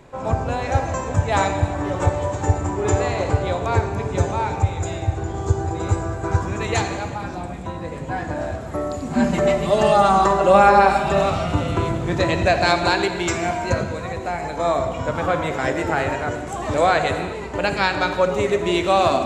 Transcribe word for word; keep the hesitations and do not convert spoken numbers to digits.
หมดเลยครับทุกอย่างเกี่ยวกับอูเลเล่เกี่ยวบ้างไม่เกี่ยวบ้างนี่มีอันนี้ซื้อได้ยากนะครับบ้านเราไม่มีจะเห็นได้แต่โอ้โหคือจะเห็นแต่ตามร้านริมบีนะครับที่เอาตัวนี้ไปตั้งแล้วก็จะไม่ค่อยมีขายที่ไทยนะครับแต่ว่าเห็นพนักงานบางคนที่ริมบีก็